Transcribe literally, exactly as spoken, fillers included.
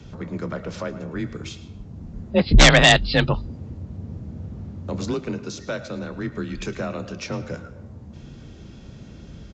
We can go back to fighting the Reapers. It's never that simple. I was looking at the specs on that Reaper you took out on Tuchanka.